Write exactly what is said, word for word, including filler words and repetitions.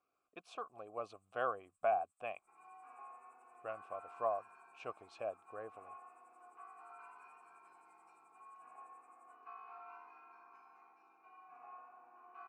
It certainly was a very bad thing. Grandfather Frog shook his head gravely.